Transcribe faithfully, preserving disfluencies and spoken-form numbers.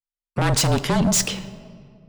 montenegrinsk,